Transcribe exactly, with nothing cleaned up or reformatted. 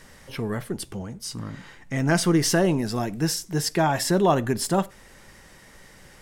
reference points. Right. And that's what he's saying is like this, this guy said a lot of good stuff.